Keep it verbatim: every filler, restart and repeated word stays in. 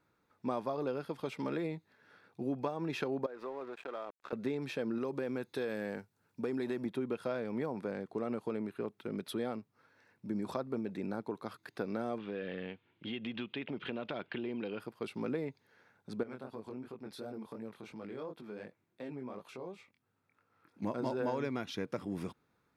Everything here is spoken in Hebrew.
המעבר לרכב חשמלי, רובם נשארו באזור הזה של הפחדים שהם לא באמת אה, באים לידי ביטוי בחיי היום יום, וכולנו יכולים לחיות מצוין. במיוחד במדינה כל כך קטנה וידידותית מבחינת האקלים לרכב חשמלי, אז באמת אנחנו יכולים לחיות מצוין עם מכוניות חשמליות, ואין ממה לחשוש. מה, אז, מה עולה מהשטח?